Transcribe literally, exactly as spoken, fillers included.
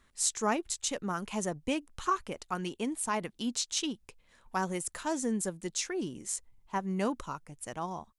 Striped Chipmunk has a big pocket on the inside of each cheek, while his cousins of the trees have no pockets at all.